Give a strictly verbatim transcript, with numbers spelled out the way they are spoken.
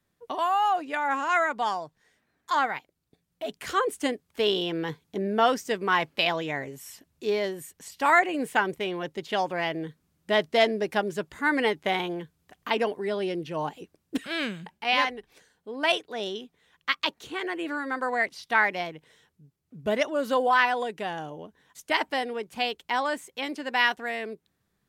Oh, you're horrible. All right. A constant theme in most of my failures is starting something with the children that then becomes a permanent thing that I don't really enjoy. Mm, and yep. lately, I, I cannot even remember where it started, but it was a while ago. Stefan would take Ellis into the bathroom